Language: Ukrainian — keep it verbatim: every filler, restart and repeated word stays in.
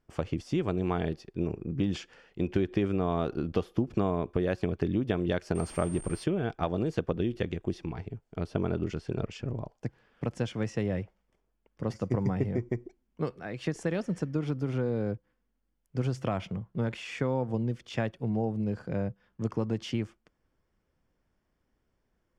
фахівці, вони мають ну, більш інтуїтивно, доступно пояснювати людям, як це насправді працює, а вони це подають як якусь магію. Оце мене дуже сильно розчарувало. Так про це ж весь ей ай. Просто про магію. Ну, а якщо серйозно, це дуже-дуже дуже страшно. Ну, якщо вони вчать умовних е, викладачів